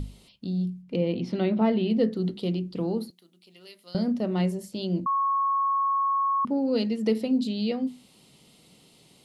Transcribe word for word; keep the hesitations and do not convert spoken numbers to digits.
E é, isso não invalida tudo que ele trouxe, tudo que ele levanta, mas assim, eles defendiam